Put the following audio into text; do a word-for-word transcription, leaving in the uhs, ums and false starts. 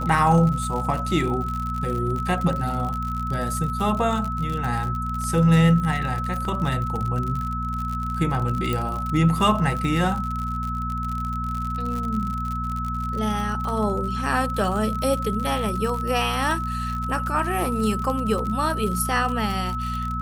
đau, một số khó chịu từ các bệnh uh, về xương khớp á, như là sưng lên hay là các khớp mềm của mình khi mà mình bị uh, viêm khớp này kia. Ừ. Là ồ ha, trời ơi, ê, tính ra là yoga á nó có rất là nhiều công dụng á, vì sao mà